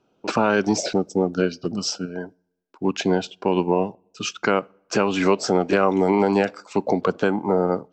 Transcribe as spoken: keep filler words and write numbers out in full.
Това е единствената надежда да се получи нещо по-добро. Също така цял живот се надявам на, на някаква компетентна